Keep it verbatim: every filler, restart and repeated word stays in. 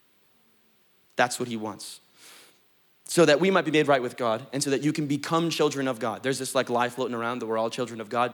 That's what he wants. So that we might be made right with God and so that you can become children of God. There's this like lie floating around that we're all children of God.